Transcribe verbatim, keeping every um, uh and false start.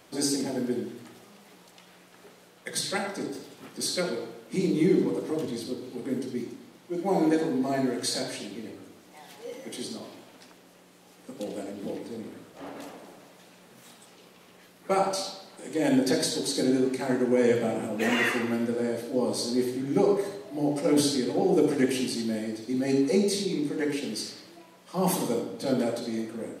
this thing having been extracted, discovered, he knew what the properties were, were going to be, with one little minor exception here, which is not all that important anyway. But, again, the textbooks get a little carried away about how wonderful Mendeleev was, and if you look more closely at all the predictions he made, he made eighteen predictions, half of them turned out to be incorrect.